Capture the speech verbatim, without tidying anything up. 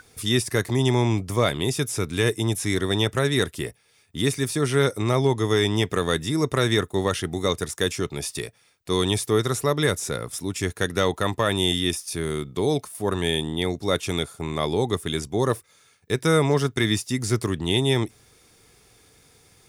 Есть как минимум два месяца для инициирования проверки. Если все же налоговая не проводила проверку вашей бухгалтерской отчетности, то не стоит расслабляться. В случаях, когда у компании есть долг в форме неуплаченных налогов или сборов, это может привести к затруднениям